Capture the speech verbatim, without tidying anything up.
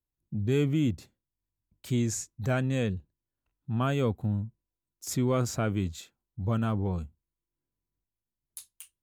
David, Kizz Daniel, Mayokun, Tiwa Savage, Burna Boy